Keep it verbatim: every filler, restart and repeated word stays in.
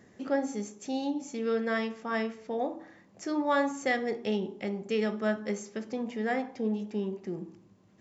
sequence is T zero nine five four two one seven A and date of birth is fifteen July twenty twenty two.